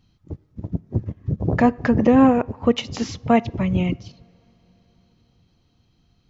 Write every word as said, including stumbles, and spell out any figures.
Как когда хочется спать понять.